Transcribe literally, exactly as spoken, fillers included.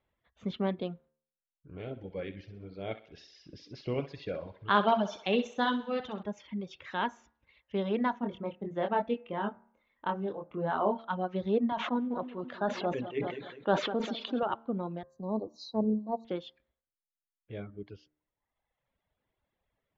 Ist nicht mein Ding. Ja, wobei, wie schon gesagt, es, es, es lohnt sich ja auch, ne? Aber was ich eigentlich sagen wollte, und das finde ich krass, wir reden davon, ich meine, ich bin selber dick, ja, aber wir, und du ja auch, aber wir reden davon, obwohl krass, du hast, bin dick. du hast vierzig Kilo abgenommen jetzt, ne? Das ist schon heftig. Ja, gut, das